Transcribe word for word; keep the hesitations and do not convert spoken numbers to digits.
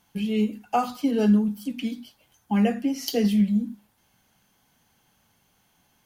Objets artisanaux typiques en lapis-lazuli.